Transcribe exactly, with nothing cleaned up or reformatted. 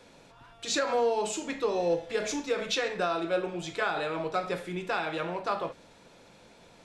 Ci siamo subito piaciuti a vicenda a livello musicale, avevamo tante affinità e abbiamo notato